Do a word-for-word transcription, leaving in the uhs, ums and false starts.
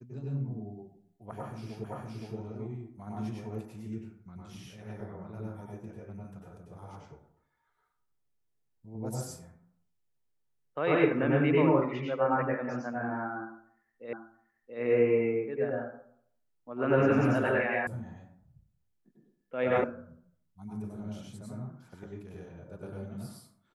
جدا و- وبحب الشغل بحب الشغل قوي، ما عنديش هوايات كتير، ما عنديش اي حاجه بعملها في حياتي تقريبا انت بتعتبرها شغل وبس يعني. طيب تمام، ليه ما قلتليش طيب عندك كام سنة؟ إيه كده، ولا أنا لازم أسألك يعني؟ يعني طيب. عندي تمنية وعشرين سنه، خريج آداب علم نفس،